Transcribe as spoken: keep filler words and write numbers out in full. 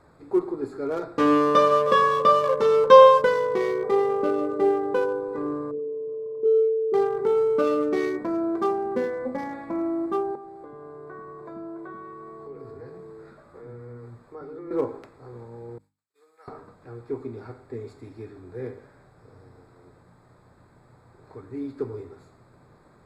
一個一個ですから。曲に発展していけるので、これでいいと思います。